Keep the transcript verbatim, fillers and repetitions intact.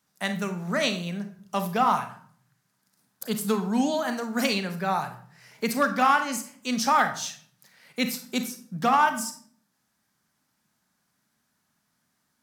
and the reign of God. It's the rule and the reign of God. It's where God is in charge. It's, it's God's